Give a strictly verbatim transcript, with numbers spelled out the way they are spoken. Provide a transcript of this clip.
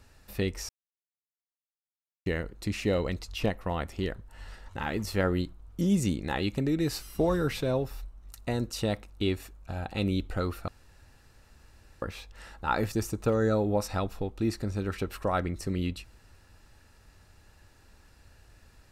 fix to show and to check right here. Now it's very easy. Now you can do this for yourself and check if uh, any profile. Now if this tutorial was helpful, please consider subscribing to my YouTube.